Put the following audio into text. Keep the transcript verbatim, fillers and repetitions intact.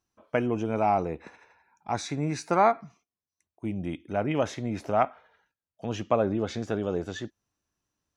appello generale a sinistra, quindi la riva a sinistra, quando si parla di riva a sinistra e riva a destra, si